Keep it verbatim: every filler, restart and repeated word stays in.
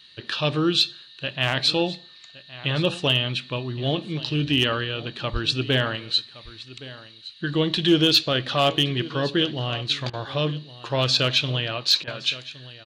that covers the axle and the flange, but we won't include the area that covers the bearings. You're going to do this by copying the appropriate lines from our hub cross-section layout sketch.